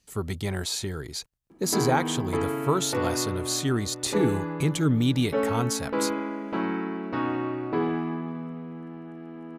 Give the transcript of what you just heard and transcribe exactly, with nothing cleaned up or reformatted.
for Beginners series. This is actually the first lesson of Series two, Intermediate Concepts.